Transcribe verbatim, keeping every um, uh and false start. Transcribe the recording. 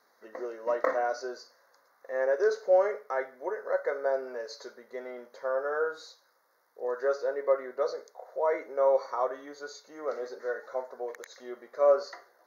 be really light passes. And at this point, I wouldn't recommend this to beginning turners or just anybody who doesn't quite know how to use a skew and isn't very comfortable with the skew, because